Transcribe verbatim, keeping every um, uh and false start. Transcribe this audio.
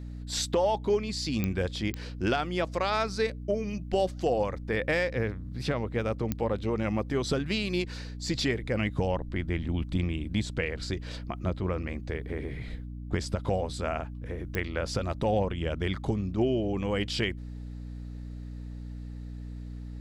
Sto con i sindaci. La mia frase un po' forte, eh? Eh, diciamo che ha dato un po' ragione a Matteo Salvini. Si cercano i corpi degli ultimi dispersi, ma naturalmente eh, questa cosa eh, della sanatoria, del condono, eccetera,